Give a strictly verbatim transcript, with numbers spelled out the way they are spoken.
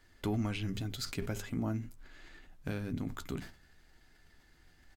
Moi, j'aime bien tout ce qui est patrimoine. Euh, donc,